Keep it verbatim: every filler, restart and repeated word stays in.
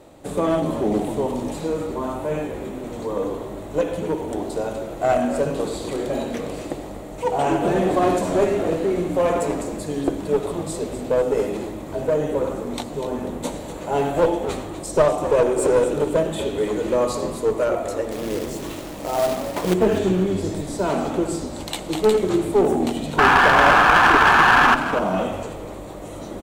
phone call from two of my favourite people in the world, Leckie Bookwater and Zentos Triventos. And they invited, they, they've been invited to do a concert in Berlin, and they invited me to join them. And what started there was a, an adventure really that lasted for about ten years. Um, an adventure in music and sound, because the group that we formed, which is called Guy,